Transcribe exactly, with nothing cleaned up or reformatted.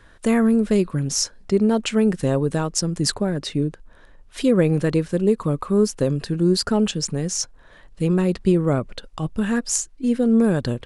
daring vagrants did not drink there without some disquietude, fearing that if the liquor caused them to lose consciousness, they might be robbed or perhaps even murdered.